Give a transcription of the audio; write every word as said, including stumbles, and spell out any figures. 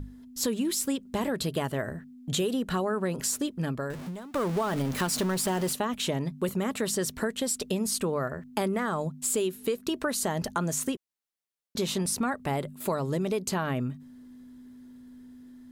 so you sleep better together. J D Power ranks Sleep Number number one in customer satisfaction with mattresses purchased in-store. And now, save fifty percent on the Sleep Edition smart bed for a limited time.